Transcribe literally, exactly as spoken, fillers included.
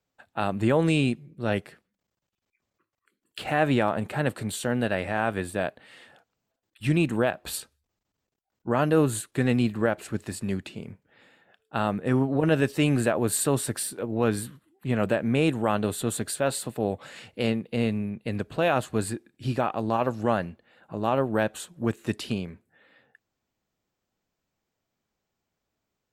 Um, the only like caveat and kind of concern that I have is that you need reps. Rondo's gonna need reps with this new team. Um, it, one of the things that was so was you know that made Rondo so successful in in in the playoffs was he got a lot of run, a lot of reps with the team.